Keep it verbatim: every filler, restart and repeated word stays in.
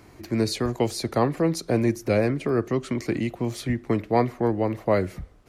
Between a circle's circumference and its diameter approximately equals three point one four one five.